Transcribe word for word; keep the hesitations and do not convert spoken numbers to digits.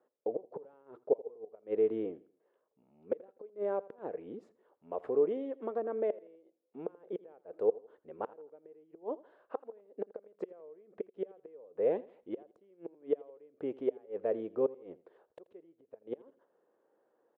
gũkũra kwa ũrũgamĩrĩri. Mĩthako-inĩ ya Paris, mabũrũri magana merĩ ma ithathatũ nĩ marũgamĩrĩirwo hamwe na kamĩtĩ ya Olympic ya thĩ yothe ya timu ya Olympic ya ethari ngũĩ. Tũkĩringithania